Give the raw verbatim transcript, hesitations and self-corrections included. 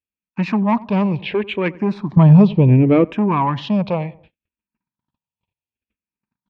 I shall walk down the church like this with my husband in about two hours, shan't I?